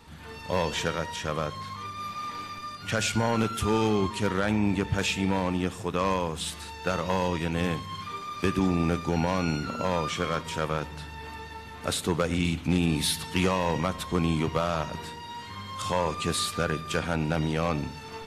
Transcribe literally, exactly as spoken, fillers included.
عاشقت شود. چشمان تو که رنگ پشیمانی خداست، در آینه بدون گمان عاشقت شود. از تو بعید نیست قیامت کنی و بعد خاکستر جهنمیان